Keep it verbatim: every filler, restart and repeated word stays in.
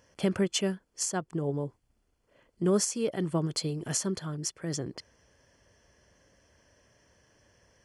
Temperature subnormal. Nausea and vomiting are sometimes present.